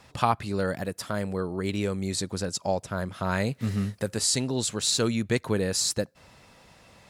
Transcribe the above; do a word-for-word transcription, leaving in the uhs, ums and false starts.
popular at a time where radio music was at its all-time high, mm-hmm. that the singles were so ubiquitous that